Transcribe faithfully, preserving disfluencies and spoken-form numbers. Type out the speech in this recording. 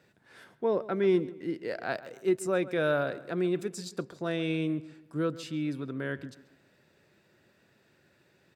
Well, I mean, i- I- it's like, uh, I mean, if it's just a plain grilled cheese with American